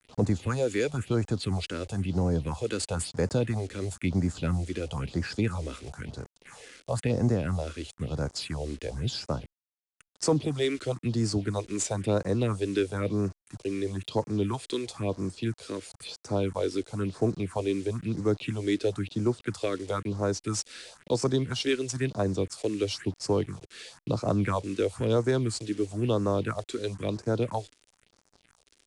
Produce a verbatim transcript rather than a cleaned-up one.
Und die Feuerwehr befürchtet zum Start in die neue Woche, dass das Wetter den Kampf gegen die Flammen wieder deutlich schwerer machen könnte. Aus der N D R-Nachrichtenredaktion Dennis Schwein. Zum Problem könnten die sogenannten Santa-Ana-Winde werden. Die bringen nämlich trockene Luft und haben viel Kraft. Teilweise können Funken von den Winden über Kilometer durch die Luft getragen werden, heißt es. Außerdem erschweren sie den Einsatz von Löschflugzeugen. Nach Angaben der Feuerwehr müssen die Bewohner nahe der aktuellen Brandherde auch